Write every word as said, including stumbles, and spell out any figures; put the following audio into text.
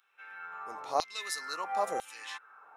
When Pablo was a little pufferfish,